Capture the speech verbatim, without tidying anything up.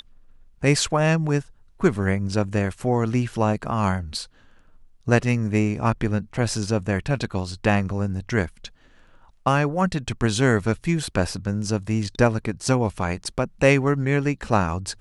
They swam with quiverings of their four leaf-like arms, letting the opulent tresses of their tentacles dangle in the drift. I wanted to preserve a few specimens of these delicate zoophytes, but they were merely clouds,